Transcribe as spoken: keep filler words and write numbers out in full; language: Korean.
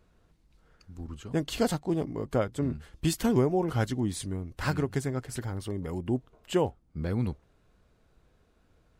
모르죠. 그냥 키가 작고 그냥 뭐 그러니까 좀 음. 비슷한 외모를 가지고 있으면 다 음. 그렇게 생각했을 가능성이 매우 높죠. 매우 높.